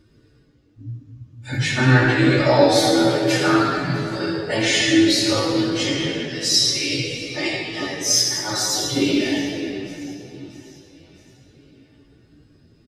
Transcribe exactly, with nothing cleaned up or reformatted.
Fraternity also determined the issues of legitimacy, maintenance, custody, and